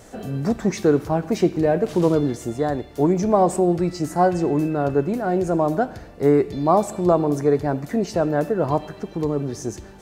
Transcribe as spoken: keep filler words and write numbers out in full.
Bu tuşları farklı şekillerde kullanabilirsiniz. Yani oyuncu mouse olduğu için sadece oyunlarda değil, aynı zamanda e, mouse kullanmanız gereken bütün işlemlerde rahatlıkla kullanabilirsiniz.